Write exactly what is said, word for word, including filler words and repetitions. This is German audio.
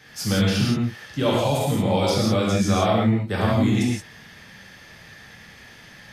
Menschen, die auch Hoffnung äußern, weil sie sagen, wir haben eh nichts